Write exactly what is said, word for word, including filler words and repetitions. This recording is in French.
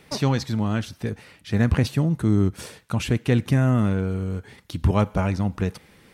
Excuse-moi, hein, j'ai l'impression que quand je fais quelqu'un euh, qui pourra par exemple être